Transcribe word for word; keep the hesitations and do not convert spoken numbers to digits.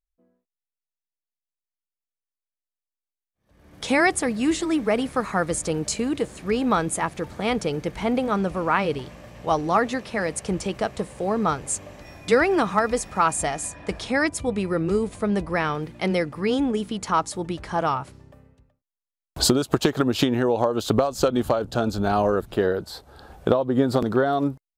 Carrots are usually ready for harvesting two to three months after planting, depending on the variety, while larger carrots can take up to four months. During the harvest process, the carrots will be removed from the ground and their green leafy tops will be cut off. So this particular machine here will harvest about seventy-five tons an hour of carrots. It all begins on the ground.